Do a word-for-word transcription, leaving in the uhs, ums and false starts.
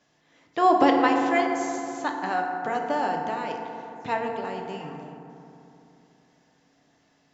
No, but my friend's son, uh, brother died paragliding.